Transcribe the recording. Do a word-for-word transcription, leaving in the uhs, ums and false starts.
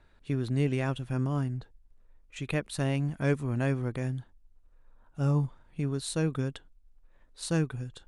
She was nearly out of her mind. She kept saying over and over again, "Oh, he was so good, so good."